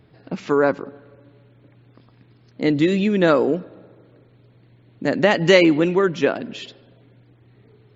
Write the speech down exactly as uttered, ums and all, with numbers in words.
forever. And do you know that that day when we're judged,